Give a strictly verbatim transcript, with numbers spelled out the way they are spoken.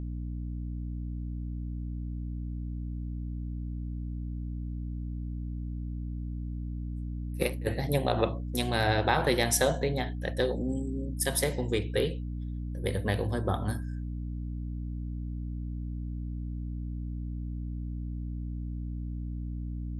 Ok được đó, nhưng mà nhưng mà báo thời gian sớm tí nha, tại tớ cũng sắp xếp công việc tí, tại vì đợt này cũng hơi bận á.